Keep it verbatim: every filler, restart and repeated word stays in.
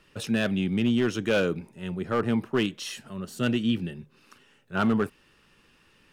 Western Avenue many years ago, and we heard him preach on a Sunday evening. And I remember